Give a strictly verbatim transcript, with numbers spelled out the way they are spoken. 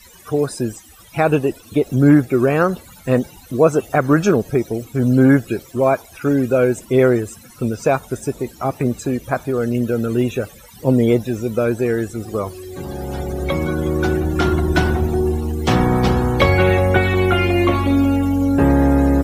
courses, how did it get moved around, and was it Aboriginal people who moved it right through those areas from the South Pacific up into Papua and Indonesia on the edges of those areas as well.